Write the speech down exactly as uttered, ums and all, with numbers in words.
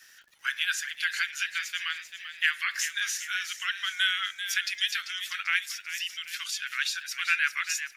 Wobei, nee, das ergibt ja keinen Sinn, dass wenn man erwachsen ist, äh, sobald man eine Zentimeterhöhe von eins Komma siebenundvierzig erreicht hat, ist man dann erwachsen.